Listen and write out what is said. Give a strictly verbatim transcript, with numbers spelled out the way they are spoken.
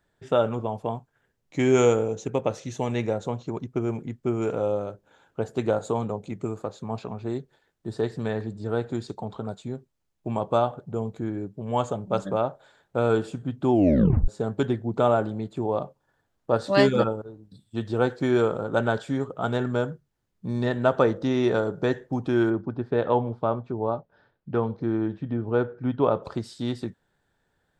ça à nos enfants que euh, c'est pas parce qu'ils sont nés garçons qu'ils ils peuvent, ils peuvent euh, rester garçons, donc ils peuvent facilement changer de sexe, mais je dirais que c'est contre nature pour ma part. Donc euh, pour moi, ça ne passe Ouais, pas. Euh, je suis plutôt, c'est un peu dégoûtant à la limite, tu vois, parce que ouais, quoi. euh, je dirais que euh, la nature en elle-même n'est- n'a pas été euh, bête pour te, pour te faire homme ou femme, tu vois. Donc euh, tu devrais plutôt apprécier ce